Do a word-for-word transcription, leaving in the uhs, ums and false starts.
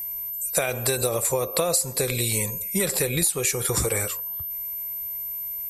Tɛedda-d ɣef waṭas n talliyin, yal tallit s wacu tufrar.